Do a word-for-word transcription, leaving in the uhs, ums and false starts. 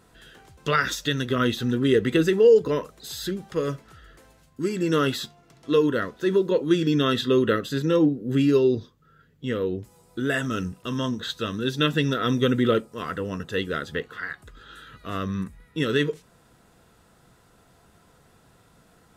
blasting the guys from the rear, because they've all got super, really nice loadouts. They've all got really nice loadouts. There's no real, you know, lemon amongst them. There's nothing that I'm going to be like, oh, I don't want to take that, it's a bit crap. Um, you know, they've...